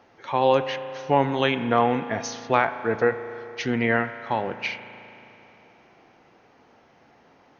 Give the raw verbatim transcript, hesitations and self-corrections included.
The college formerly known as Flat River Junior College.